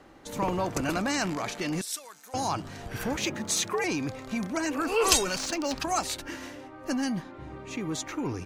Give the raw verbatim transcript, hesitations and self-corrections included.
thrown open and a man rushed in, his sword drawn. Before she could scream, he ran her through in a single thrust. And then she was truly